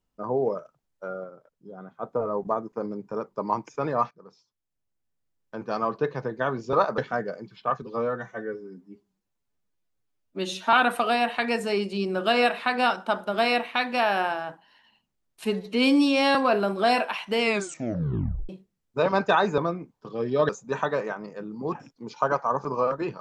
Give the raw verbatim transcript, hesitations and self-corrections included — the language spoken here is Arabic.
هو آه يعني حتى لو بعد من ثلاث، طب ما انت ثانيه واحده بس، انت انا قلت لك هترجعي بالسباق بحاجه، انت مش هتعرفي تغيري حاجه زي دي. مش هعرف اغير حاجة زي دي. نغير حاجة، طب نغير حاجة في الدنيا ولا نغير احداث؟ زي ما انت عايزه من تغيري، بس دي حاجه يعني الموت مش حاجه تعرفي تغيريها.